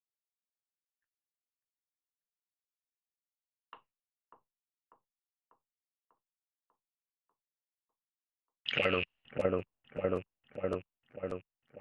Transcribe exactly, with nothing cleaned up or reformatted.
Claro, claro, claro, claro, claro.